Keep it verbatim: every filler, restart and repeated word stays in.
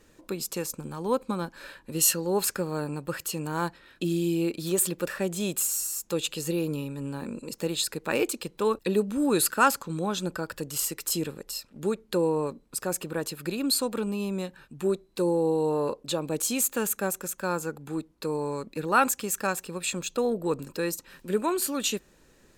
Естественно, на Лотмана, Веселовского, на Бахтина. И если подходить с точки зрения именно исторической поэтики, то любую сказку можно как-то диссектировать. Будь то сказки братьев Гримм, собранные ими, будь то Джамбатиста, сказка сказок, будь то ирландские сказки, в общем, что угодно. То есть в любом случае